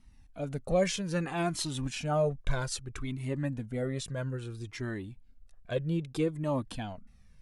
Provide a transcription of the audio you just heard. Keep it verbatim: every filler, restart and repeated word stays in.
Of the questions and answers which now passed between him and the various members of the jury, I need give no account.